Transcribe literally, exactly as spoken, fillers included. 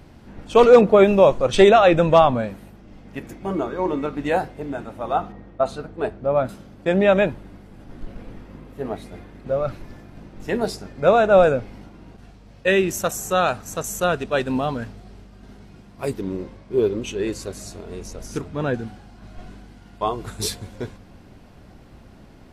شو الأم koyun doktor? Şeyle aydın bağ mı? Gittik bana. Yolunda bir diye himmete falan. Başladık mı? Давай. Filmi yamin. Sen başla. Давай. Sen başla. Давай, давай. Ey sassa, sassa deyip aydın bağ mı? Aydın öğrenmiş. Ey sassa, ey sassa. Türkmen aydın. Bank.